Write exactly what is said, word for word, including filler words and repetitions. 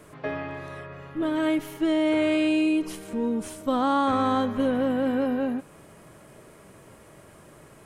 My faithful Father,